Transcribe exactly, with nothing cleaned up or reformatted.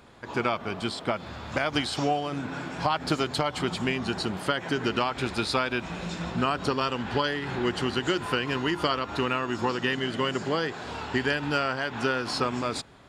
It up. It just got badly swollen, hot to the touch, which means it's infected. The doctors decided not to let him play, which was a good thing, and we thought up to an hour before the game he was going to play. He then uh, had uh, some uh,